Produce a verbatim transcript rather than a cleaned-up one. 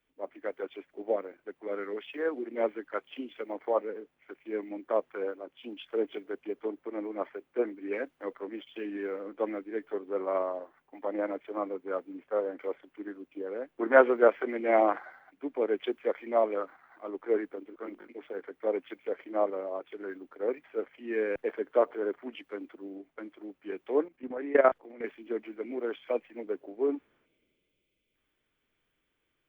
aplicate acest cuvoare de culoare roșie. Urmează ca cinci semafoare să fie montate la cinci treceri de pietoni până luna septembrie. Mi-au promis cei, doamna director de la Compania Națională de Administrare a Infrastructurii Rutiere. Urmează de asemenea, după recepția finală a lucrării, pentru că încă nu s-a efectuat recepția finală a acelei lucrări, să fie efectuate refugii pentru, pentru pietoni. Primăria Comunei Sfânt George de Mureș s-a ținut de cuvânt.